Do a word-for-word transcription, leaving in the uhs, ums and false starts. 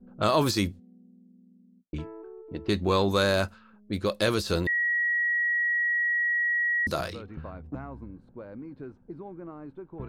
Uh, obviously, it did well there. We got Everton. Day. thirty-five thousand square meters is organized according